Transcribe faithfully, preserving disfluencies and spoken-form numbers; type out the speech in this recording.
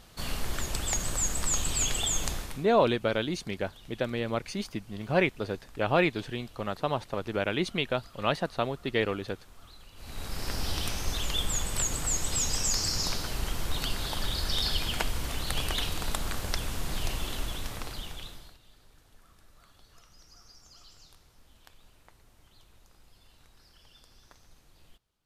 Neoliberalismiga, mida meie marksistid ning haritlased ja haridusringkonnad samastavad liberalismiga, on asjad samuti keerulised.